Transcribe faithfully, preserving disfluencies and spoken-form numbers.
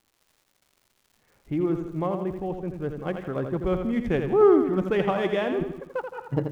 He was mildly forced into this, and I just realised you're both muted. Woo! Do you want to say hi again?